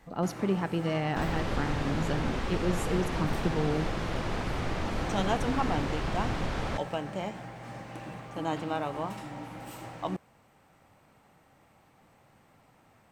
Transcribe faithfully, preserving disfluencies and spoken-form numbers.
I was pretty happy there. I had friends and it was it was comfortable. 전화 좀 하면 안 될까? 오빠한테 전화하지 말라고.